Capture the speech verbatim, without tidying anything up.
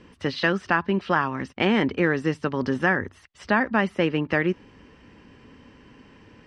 to show-stopping flowers and irresistible desserts. Start by saving thirty